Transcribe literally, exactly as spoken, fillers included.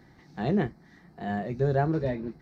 हैन एकदमै राम्रो गाएको